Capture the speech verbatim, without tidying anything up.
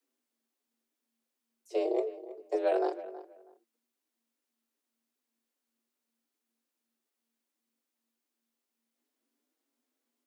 Sí, es verdad.